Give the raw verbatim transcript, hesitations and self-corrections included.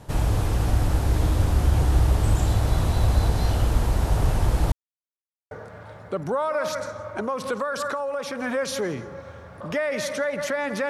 The broadest and most diverse coalition in history, gay, straight, transgender,